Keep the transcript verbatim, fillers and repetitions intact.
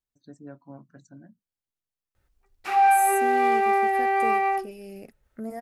¿Has recibido como persona? Sí, fíjate que me da